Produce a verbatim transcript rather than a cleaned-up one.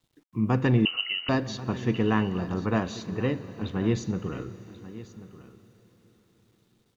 Va tenir dificultats per fer que l'angle del braç dret es veiés natural.